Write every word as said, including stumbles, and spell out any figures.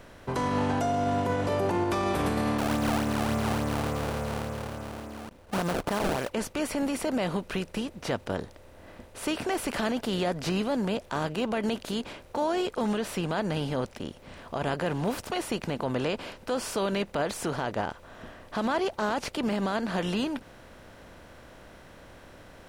नमस्कार, एसबीएस हिंदी से मैं हूँ प्रीति जब्बल। सीखने सिखाने की या जीवन में आगे बढ़ने की कोई उम्र सीमा नहीं होती और अगर मुफ्त में सीखने को मिले तो सोने पर सुहागा। हमारी आज की मेहमान हरलीन